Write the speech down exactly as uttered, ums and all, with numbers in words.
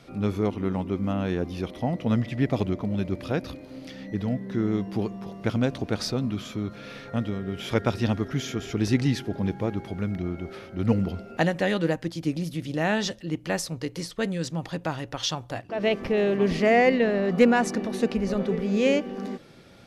neuf heures le lendemain et à dix heures trente. On a multiplié par deux, comme on est deux prêtres. Et donc, euh, pour, pour permettre aux personnes de se, hein, de, de se répartir un peu plus sur, sur les églises, pour qu'on n'ait pas de problème de, de, de nombre. À l'intérieur de la petite église du village, les places ont été soigneusement préparées par Chantal. Avec euh, le gel, euh, des masques pour ceux qui les ont oubliés.